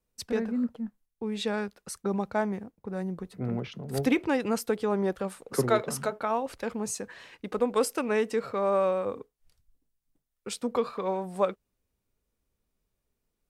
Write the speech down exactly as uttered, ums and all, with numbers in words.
уезжают с гамаками куда-нибудь. Мощно. В трип на, на сто километров ска- скакал в термосе. И потом просто на этих э, штуках в